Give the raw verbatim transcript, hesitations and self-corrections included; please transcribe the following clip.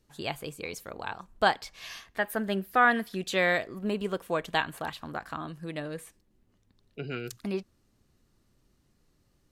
essay series for a while. But that's something far in the future. Maybe look forward to that on slash film dot com. Who knows? Mm-hmm. I need